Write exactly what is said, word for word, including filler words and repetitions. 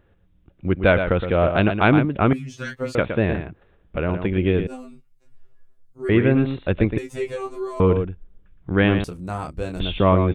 with, with Dak, Dak Prescott. Prescott. I know, I'm, I'm, I'm a huge Dak Prescott fan, fan, but I don't, I don't think they get it. Ravens, I think, I think they take it on the road. Rams have not been as strong as